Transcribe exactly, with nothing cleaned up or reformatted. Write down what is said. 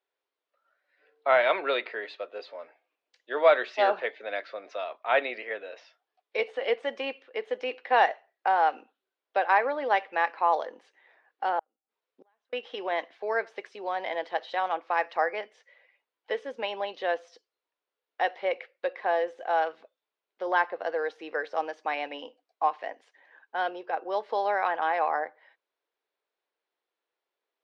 All right, I'm really curious about this one. Your wide receiver oh. pick for the next one's up. I need to hear this. It's a, it's a deep it's a deep cut, um, but I really like Matt Collins. Uh, last week he went four of sixty-one and a touchdown on five targets. This is mainly just a pick because of the lack of other receivers on this Miami offense. Um, you've got Will Fuller on I R.